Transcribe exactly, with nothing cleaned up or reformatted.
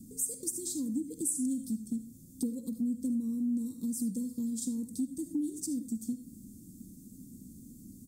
उसे उसने शादी भी इसलिए की थी कि वो अपनी तमाम नाआसूदा ख्वाहिशात की तकमील चाहती थी।